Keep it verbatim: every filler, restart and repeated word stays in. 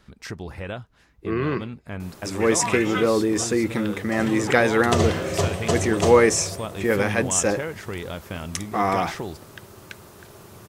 triple header in mm. Melbourne, and as voice capabilities, so you can command these guys around with, so with your voice if you have a headset. Territory, I found. Uh,